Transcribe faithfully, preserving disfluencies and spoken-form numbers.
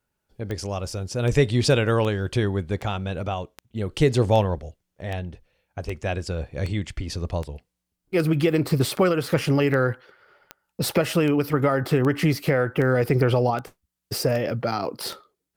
It makes a lot of sense. And I think you said it earlier too, with the comment about, you know, kids are vulnerable. And I think that is a, a huge piece of the puzzle. As we get into the spoiler discussion later, especially with regard to Richie's character, I think there's a lot to say about